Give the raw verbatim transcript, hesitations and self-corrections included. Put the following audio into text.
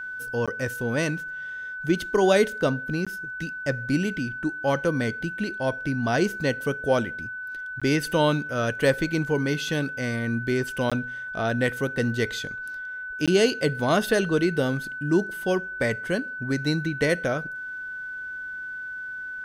or S O Ns, which provides companies the ability to automatically optimize network quality based on uh, traffic information and based on uh, network congestion. A I advanced algorithms look for patterns within the data